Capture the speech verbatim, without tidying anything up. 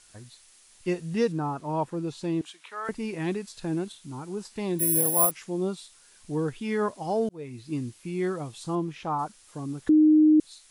It did not offer the same security, and its tenants, notwithstanding their watchfulness, were here always in fear of some shot from the